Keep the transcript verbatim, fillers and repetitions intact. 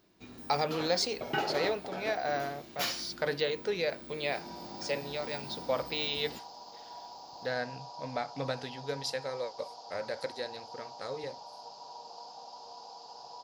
Alhamdulillah sih saya untungnya, eee, pas kerja itu ya punya senior yang suportif dan memba membantu juga misalnya kalau ada kerjaan yang kurang tahu ya